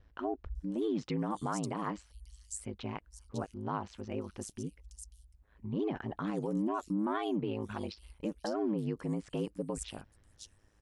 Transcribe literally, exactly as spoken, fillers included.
"Oh, please do not mind us," said Jack, who at last was able to speak. "Nina and I will not mind being punished if only you can escape the butcher."